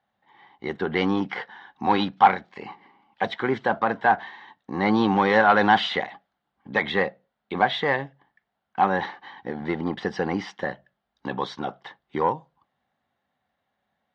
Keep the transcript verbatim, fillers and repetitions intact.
Je to deník mojí party. Ačkoliv ta parta není moje, ale naše. Takže i vaše, ale vy v ní přece nejste. Nebo snad, jo?